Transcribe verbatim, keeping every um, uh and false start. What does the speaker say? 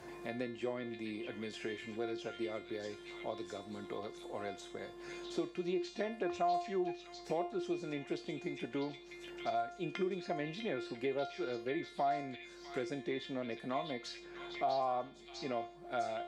and then join the administration, whether it's at the R B I or the government or, or elsewhere. So to the extent that some of you thought this was an interesting thing to do, uh, including some engineers who gave us a very fine presentation on economics, uh, you know, uh,